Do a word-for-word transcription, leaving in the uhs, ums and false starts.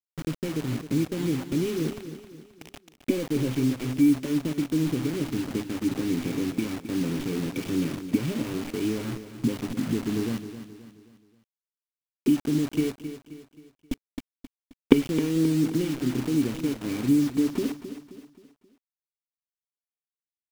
Ustedes, a mí también, amigos. Pero pues así, así tan fácil como se llama, así de fácil también se rompía cuando no sé, una persona viajaba o se iba de su, de su lugar. Y como que eso me hizo, entre comillas, cerrarme un poco